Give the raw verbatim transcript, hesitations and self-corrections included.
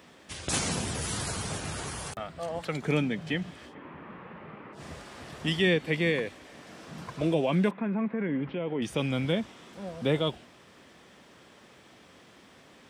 어. 좀 그런 느낌? 이게 되게 뭔가 완벽한 상태를 유지하고 있었는데 어. 내가